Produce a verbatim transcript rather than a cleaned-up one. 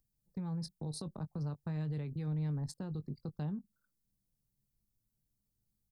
optimálny spôsob, ako zapájať regióny a mestá do týchto tém?